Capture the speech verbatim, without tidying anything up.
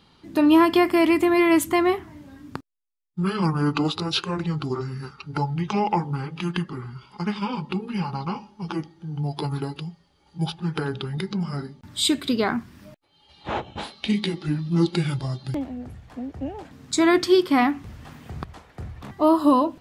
तुम यहाँ क्या कर रहे थे मेरे रिश्ते में? मैं और मेरे दोस्त आज गाड़ियाँ धो रहे हैं। डोमिनिका और मैं ड्यूटी पर हैं। अरे हाँ, तुम भी आना ना, अगर मौका मिला तो। मुफ्त में टायर धोएंगे तुम्हारे। शुक्रिया। ठीक है, फिर मिलते हैं बाद में। चलो ठीक है। ओहो,